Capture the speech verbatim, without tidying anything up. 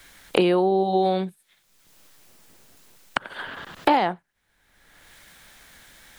Eu. É.